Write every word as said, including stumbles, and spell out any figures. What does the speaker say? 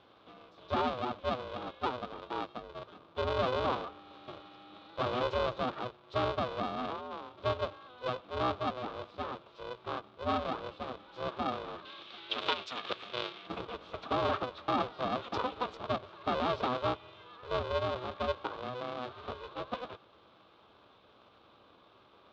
家里要炖了放了两大份的，因为我我年轻的时候还真的有，就是我摸过两下吉他，摸两下之后呢，就放假，突然挫折，真的是本来想说练一练还可以打练练。